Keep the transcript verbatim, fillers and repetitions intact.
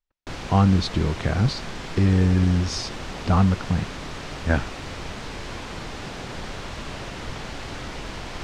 on this duocast is Don McLean. Yeah.